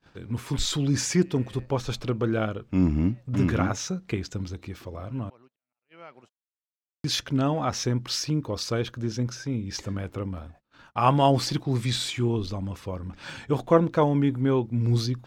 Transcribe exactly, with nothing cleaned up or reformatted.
no fundo, solicitam que tu possas trabalhar uhum, de uhum. graça, que é isso que estamos aqui a falar, não é? Dizes que não, há sempre cinco ou seis que dizem que sim, isso também é tramado. Há, uma, há um círculo vicioso, de alguma forma. Eu recordo-me que há um amigo meu, músico,